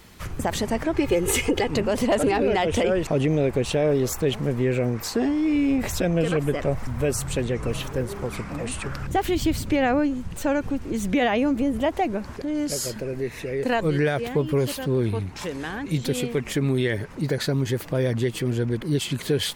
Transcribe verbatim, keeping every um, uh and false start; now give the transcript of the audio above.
Zawsze tak robię, więc dlaczego teraz miałam inaczej? Chodzimy do kościoła, jesteśmy wierzący i chcemy, żeby to wesprzeć jakoś w ten sposób Kościół. Zawsze się wspierało i co roku zbierają, więc dlatego. To jest taka tradycja jest tradycja od lat po prostu i, i to się podtrzymuje. I tak samo się wpaja dzieciom, żeby jeśli ktoś